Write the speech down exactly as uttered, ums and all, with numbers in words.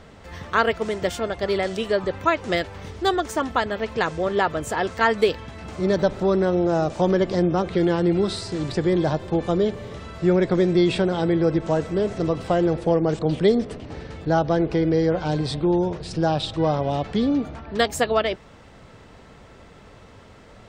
Ang rekomendasyon ng kanilang legal department na magsampa ng reklamo laban sa alkalde. Inadapt po ng uh, Comelec and Bank unanimous, ibig sabihin lahat po kami, yung recommendation ng aming law department na mag-file ng formal complaint laban kay Mayor Alice Go slash Guawaping. Nagsagawa na